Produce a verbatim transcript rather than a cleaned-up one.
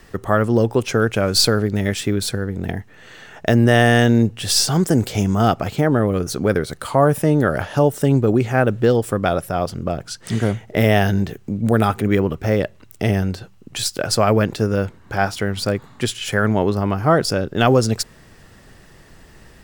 We're part of a local church. I was serving there. She was serving there. And then just something came up. I can't remember what it was, whether it was a car thing or a health thing, but we had a bill for about a thousand bucks. Okay. And we're not going to be able to pay it. And just so I went to the pastor and was like, just sharing what was on my heart. Said, and I wasn't expecting